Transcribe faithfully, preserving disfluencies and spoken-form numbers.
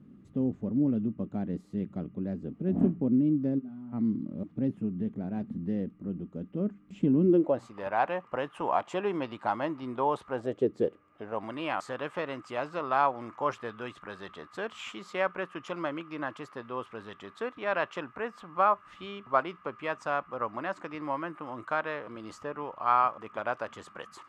Este o formulă după care se calculează prețul, pornind de la prețul declarat de producător și luând în considerare prețul acelui medicament din douăsprezece țări. România se referențiază la un coș de doisprezece țări și se ia prețul cel mai mic din aceste douăsprezece țări, iar acel preț va fi valid pe piața românească din momentul în care Ministerul a declarat acest preț.